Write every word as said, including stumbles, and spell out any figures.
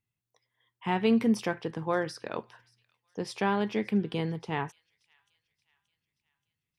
Having constructed the horoscope, the astrologer can begin the task.